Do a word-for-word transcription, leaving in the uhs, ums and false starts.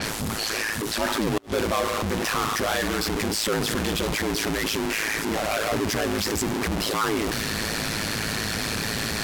Talk to me a little bit about the top drivers and concerns for digital transformation. Are the drivers, is it compliant?